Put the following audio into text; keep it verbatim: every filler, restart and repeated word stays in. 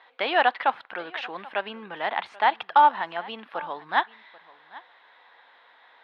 Det gjør at kraftproduksjonen fra vindmøller er sterkt avhengig av vindforholdene,